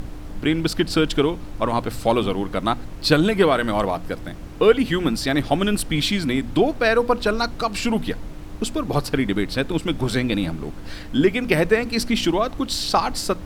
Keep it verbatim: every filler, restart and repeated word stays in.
Brain biscuit search करो और वहाँ पे फॉलो ज़रूर करना। चलने के बारे में और बात करते हैं। अर्ली ह्यूमंस यानी होमिनिन स्पीशीज़ ने दो पैरों पर चलना कब शुरू किया, उस पर बहुत सारी डिबेट्स हैं, तो उसमें घुसेंगे नहीं हम लोग। लेकिन कहते हैं कि इसकी शुरुआत कुछ साठ